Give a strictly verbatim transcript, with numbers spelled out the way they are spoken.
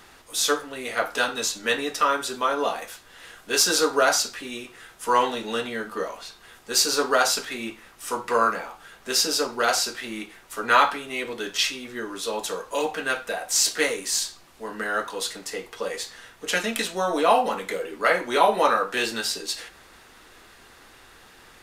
certainly have done this many times in my life. This is a recipe for only linear growth. This is a recipe for burnout. This is a recipe for not being able to achieve your results or open up that space where miracles can take place, which I think is where we all want to go to, right? We all want our businesses